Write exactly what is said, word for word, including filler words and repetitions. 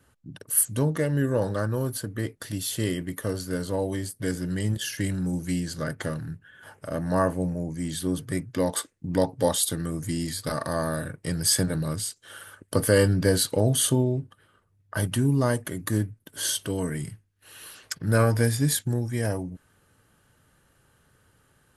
F- Don't get me wrong, I know it's a bit cliche because there's always there's the mainstream movies like um uh, Marvel movies, those big blocks blockbuster movies that are in the cinemas. But then there's also I do like a good story. Now there's this movie I